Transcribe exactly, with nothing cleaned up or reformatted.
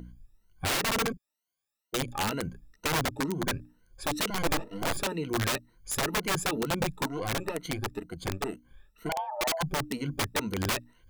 ஆனந்த் தனது குழுவுடன் சுவிட்சர்லாந்தின் லாசானில் உள்ள சர்வதேச ஒலிம்பிக் குழு அருங்காட்சியகத்திற்கு சென்று போட்டியில் பட்டம் வெல்ல